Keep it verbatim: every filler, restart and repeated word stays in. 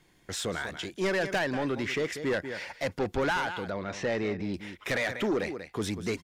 personaggi. In realtà il mondo di Shakespeare è popolato da una serie di creature cosiddette